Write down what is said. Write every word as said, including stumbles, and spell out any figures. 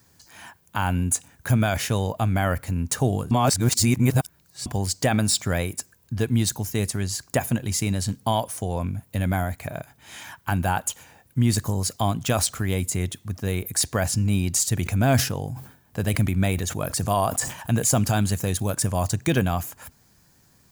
and commercial American tours. Samples demonstrate that musical theatre is definitely seen as an art form in America, and that musicals aren't just created with the express needs to be commercial, that they can be made as works of art, and that sometimes if those works of art are good enough,